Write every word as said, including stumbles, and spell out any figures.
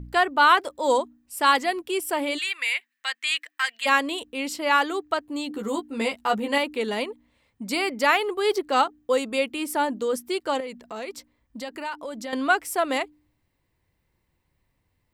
एकर बाद ओ 'साजन की सहेली' मे पतिक अज्ञानी ईर्ष्यालु पत्नीक रूपमे अभिनय कयलनि, जे जानबूझि कऽ ओहि बेटीसँ दोस्ती करैत अछि जकरा ओ जन्मक समय